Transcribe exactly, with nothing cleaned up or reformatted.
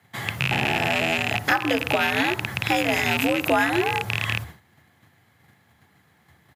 uh, áp lực quá hay là vui quá